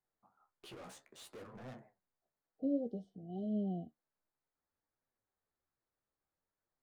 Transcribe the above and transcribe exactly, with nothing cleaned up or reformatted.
気はし、してるね。そうですね。